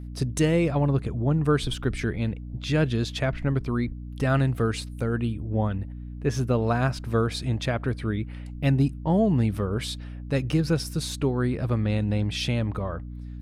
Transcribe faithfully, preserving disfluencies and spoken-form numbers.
Today, I want to look at one verse of Scripture in Judges, chapter number three, down in verse thirty-one. This is the last verse in chapter three, and the only verse that gives us the story of a man named Shamgar.